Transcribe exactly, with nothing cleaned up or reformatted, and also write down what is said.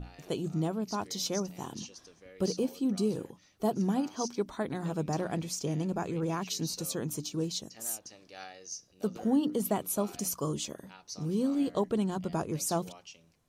that you've never thought to share with them. But if you do, that might help your partner have a better understanding about your reactions to certain situations. The point is that self-disclosure, really opening up about yourself